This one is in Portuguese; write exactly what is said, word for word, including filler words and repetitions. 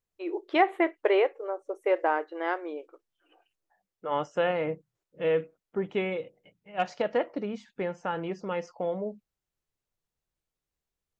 E o que é ser preto na sociedade, né, amigo? Nossa, é, é porque acho que é até triste pensar nisso, mas como